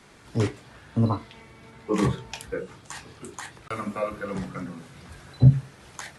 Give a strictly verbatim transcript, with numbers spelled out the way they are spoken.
ತಾಲೂಕೆಲ್ಲ ಮುಖಂಡರು